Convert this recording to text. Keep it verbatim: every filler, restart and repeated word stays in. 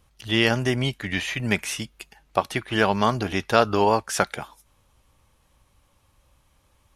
Il est endémique du Sud-Mexique, particulièrement de l'État d'Oaxaca.